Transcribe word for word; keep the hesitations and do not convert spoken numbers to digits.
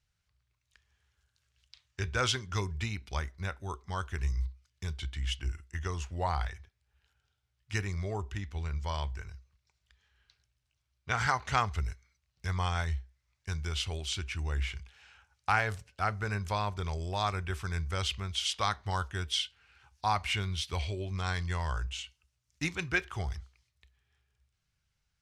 It doesn't go deep like network marketing entities do. It goes wide, getting more people involved in it. Now, how confident am I in this whole situation? I've I've been involved in a lot of different investments, stock markets, options, the whole nine yards, even Bitcoin.